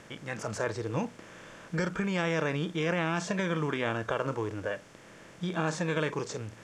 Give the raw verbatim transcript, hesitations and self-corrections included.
ഞാൻ സംസാരിച്ചിരുന്നു. ഗർഭിണിയായ റനി ഏറെ ആശങ്കകളിലൂടെയാണ് കടന്നു പോയിരുന്നത്. ഈ ആശങ്കകളെക്കുറിച്ചും